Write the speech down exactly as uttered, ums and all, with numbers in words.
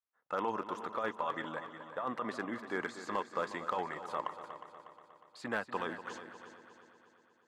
tai lohdutusta kaipaaville, ja antamisen yhteydessä sanottaisiin kauniit sanat. Sinä et ole yksin.